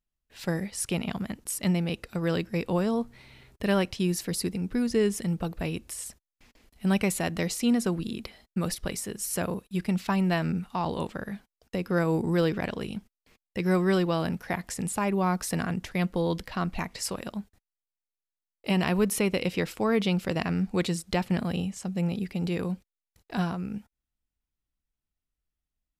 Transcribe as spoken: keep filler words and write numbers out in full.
for skin ailments, and they make a really great oil that I like to use for soothing bruises and bug bites. And like I said, they're seen as a weed most places, so you can find them all over. They grow really readily. They grow really well in cracks in sidewalks and on trampled, compact soil. And I would say that if you're foraging for them, which is definitely something that you can do, um,